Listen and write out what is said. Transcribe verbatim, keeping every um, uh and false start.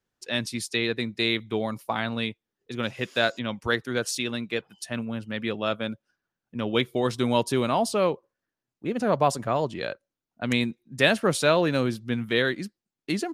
N C State. I think Dave Doeren finally is going to hit that, you know, break through that ceiling, get the ten wins, maybe eleven. You know, Wake Forest doing well too. And also, we haven't talked about Boston College yet. I mean, Dennis Purcell, you know, he's been very, he's, he's